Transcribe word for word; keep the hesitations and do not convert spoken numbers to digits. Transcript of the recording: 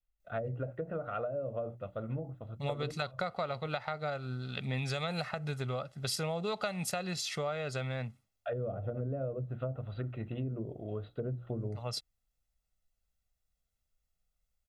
هيتلكك لك على اي غلطه، فالمخ هما فبتضطر. بيتلككوا على كل حاجة ال- من زمان لحد دلوقتي، بس الموضوع كان سلس شوية زمان. ايوه عشان اللعبه بس فيها تفاصيل كتير وستريسفول. خلاص.